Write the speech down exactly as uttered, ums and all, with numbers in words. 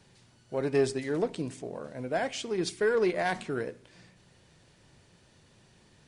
what it is that you're looking for. And it actually is fairly accurate.